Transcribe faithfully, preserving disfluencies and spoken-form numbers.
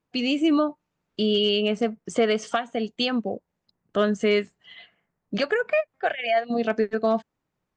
rapidísimo y en ese se desfasa el tiempo. Entonces, yo creo que correría muy rápido como